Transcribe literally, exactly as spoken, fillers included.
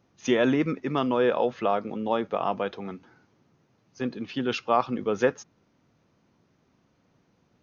Sie erleben immer neue Auflagen und Neubearbeitungen, sind in viele Sprachen übersetzt